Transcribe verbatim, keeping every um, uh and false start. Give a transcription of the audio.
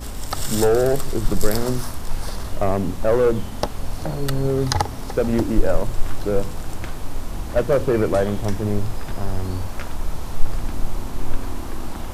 Lowell is the brand. Um, L O W E L. The, that's our favorite lighting company. Um,